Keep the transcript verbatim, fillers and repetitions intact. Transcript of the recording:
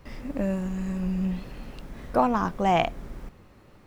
เออก็รักแหละ